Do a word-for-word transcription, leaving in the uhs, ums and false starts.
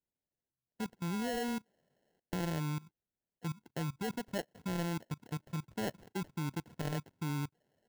It's really um, a, a difficult kind of a complex issue because he